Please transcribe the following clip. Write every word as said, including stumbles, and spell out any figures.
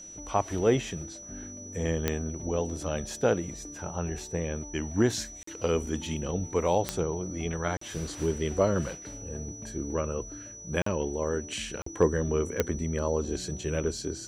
populations and in well-designed studies to understand the risk of the genome, but also the interactions with the environment, and to run a now a large program with epidemiologists and geneticists